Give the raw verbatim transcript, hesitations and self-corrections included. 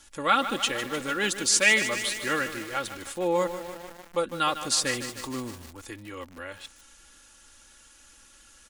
Throughout the chamber there is the same obscurity as before, but not the same gloom within your breast.